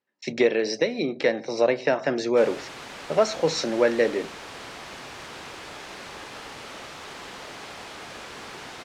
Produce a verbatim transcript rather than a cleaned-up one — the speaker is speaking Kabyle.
Tgerrez dayen kan teẓrigt-a tamezwarut, ɣas xuṣṣen wallalen.